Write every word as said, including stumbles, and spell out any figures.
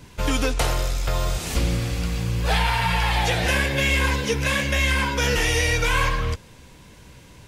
Do the you made me up, you made me a believer.